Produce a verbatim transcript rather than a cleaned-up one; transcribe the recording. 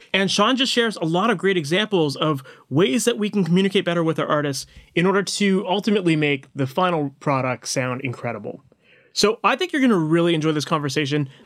And Sean just shares a lot of great examples of ways that we can communicate better with our artists in order to ultimately make the final product sound incredible. So I think you're going to really enjoy this conversation.